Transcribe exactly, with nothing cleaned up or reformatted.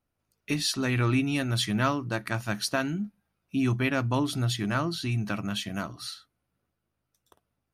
És l'aerolínia nacional de Kazakhstan i opera vols nacionals i internacionals.